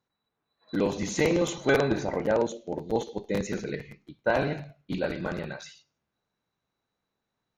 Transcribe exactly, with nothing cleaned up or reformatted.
Los diseños fueron desarrollados por dos potencias del eje: Italia y la Alemania nazi.